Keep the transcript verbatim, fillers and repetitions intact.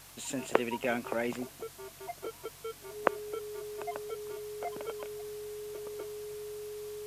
The sensitivity going crazy.